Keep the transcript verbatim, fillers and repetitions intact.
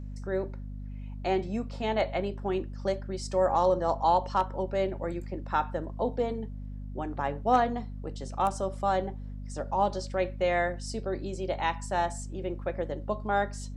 group, and you can at any point click restore all and they'll all pop open, or you can pop them open one by one, which is also fun because they're all just right there, super easy to access, even quicker than bookmarks.